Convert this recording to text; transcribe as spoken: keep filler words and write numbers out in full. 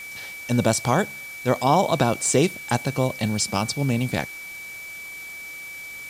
And the best part? They're all about safe, ethical, and responsible manufacturing.